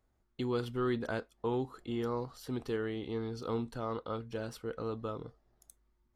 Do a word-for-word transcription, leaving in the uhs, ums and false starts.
He was buried at Oak Hill Cemetery in his hometown of Jasper, Alabama.